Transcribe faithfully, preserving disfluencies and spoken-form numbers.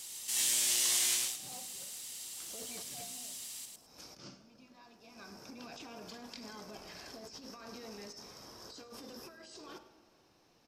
Let me do that again. I'm pretty much out of breath now, but let's keep on doing this. So for the first one,